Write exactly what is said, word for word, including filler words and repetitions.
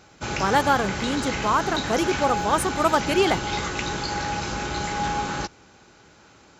பலகாரம் தீஞ்சு பாத்திரம் கருகி போற வாசம் கூடவா தெரியல?